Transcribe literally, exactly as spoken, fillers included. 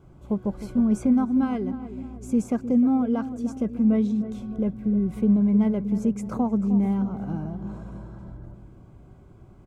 proportions. Et c'est normal. C'est certainement l'artiste la plus magique, la plus phénoménale, la plus extraordinaire. Euh,